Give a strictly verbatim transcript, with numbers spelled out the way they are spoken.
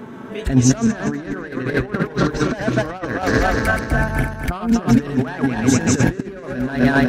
and somehow reiterated it with respect for others. Thompson did wagging in the video of my eye.